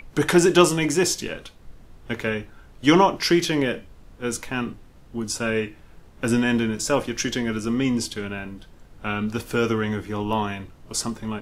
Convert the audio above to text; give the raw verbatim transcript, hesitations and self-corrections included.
because it doesn't exist yet. Okay, you're not treating it, as Kant would say, as an end in itself. You're treating it as a means to an end, um, the furthering of your line, or something like